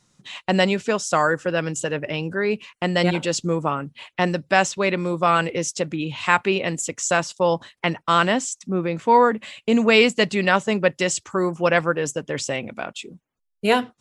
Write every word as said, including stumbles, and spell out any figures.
And then you feel sorry for them instead of angry. And then yeah. you just move on. And the best way to move on is to be happy and successful and honest moving forward in ways that do nothing but disprove whatever it is that they're saying about you. Yeah.